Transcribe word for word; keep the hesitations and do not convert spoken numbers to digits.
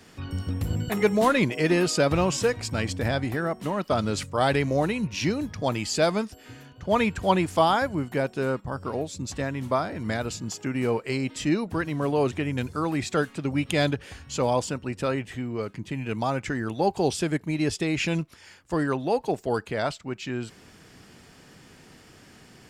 And good morning. It is seven oh six. Nice to have you here up north on this Friday morning, June twenty-seventh, twenty twenty-five. We've got uh, Parker Olson standing by in Madison Studio A two. Brittany Merlot is getting an early start to the weekend, so I'll simply tell you to uh, continue to monitor your local civic media station for your local forecast, which is